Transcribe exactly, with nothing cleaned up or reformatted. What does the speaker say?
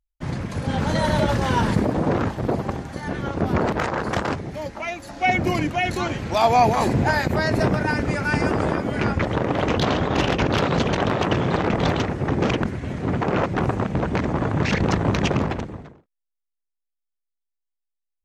waaw waaw waaw. eh fayal sa baraan bi xaay am na baraan.